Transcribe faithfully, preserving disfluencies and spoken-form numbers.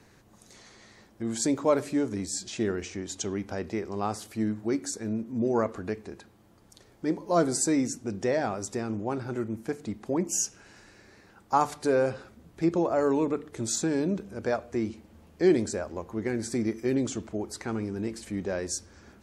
We've seen quite a few of these share issues to repay debt in the last few weeks, and more are predicted. Meanwhile, overseas, the Dow is down one hundred fifty points after people are a little bit concerned about the earnings outlook. We're going to see the earnings reports coming in the next few days